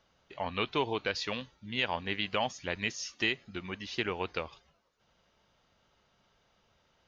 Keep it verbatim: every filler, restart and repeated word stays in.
en autorotation mirent en évidence la nécessité de modifier le rotor.